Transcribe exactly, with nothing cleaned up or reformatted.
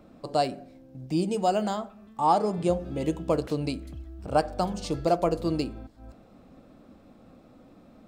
అవుతాయి. దీని వలన ఆరోగ్యం మెరుగుపడుతుంది, రక్తం శుభ్రపడుతుంది,